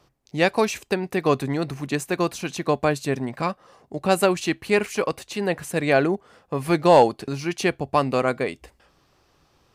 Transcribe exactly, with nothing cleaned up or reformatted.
Jakoś w tym tygodniu, dwudziestego trzeciego października, ukazał się pierwszy odcinek serialu The Goat – Życie po Pandora Gate.